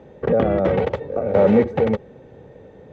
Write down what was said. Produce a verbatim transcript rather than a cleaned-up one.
uh, uh, mixed in